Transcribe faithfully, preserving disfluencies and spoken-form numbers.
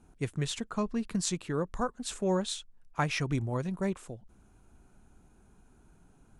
If Mister Copley can secure apartments for us, I shall be more than grateful.